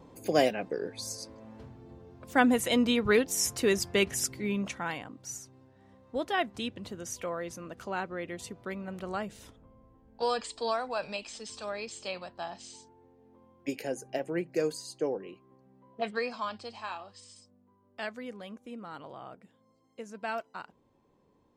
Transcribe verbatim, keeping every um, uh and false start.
Flaniverse. From his indie roots to his big screen triumphs. We'll dive deep into the stories and the collaborators who bring them to life. We'll explore what makes his stories stay with us. Because every ghost story, every haunted house, every lengthy monologue is about us.